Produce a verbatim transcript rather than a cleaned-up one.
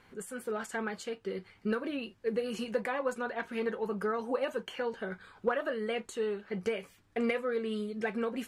since the last time I checked it. Nobody, the, he, the guy was not apprehended, or the girl, whoever killed her, whatever led to her death, and never really, like, nobody